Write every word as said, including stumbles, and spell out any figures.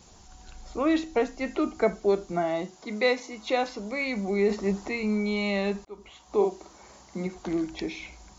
Слышь, проститутка потная, тебя сейчас выебу, если ты не топ-стоп не включишь.